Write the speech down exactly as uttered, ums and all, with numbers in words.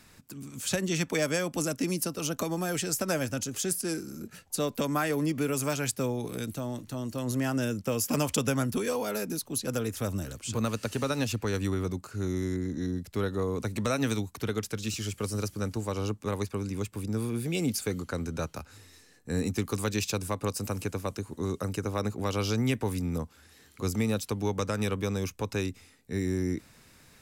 wszędzie się pojawiają poza tymi, co to rzekomo mają się zastanawiać. Znaczy wszyscy, co to mają niby rozważać tą, tą, tą, tą zmianę, to stanowczo dementują, ale dyskusja dalej trwa w najlepsze. Bo nawet takie badania się pojawiły, według yy, którego, takie badanie, według którego czterdzieści sześć procent respondentów uważa, że Prawo i Sprawiedliwość powinno wymienić swojego kandydata. Yy, I tylko dwadzieścia dwa procent ankietowanych, yy, ankietowanych uważa, że nie powinno go zmieniać. To było badanie robione już po tej... Yy,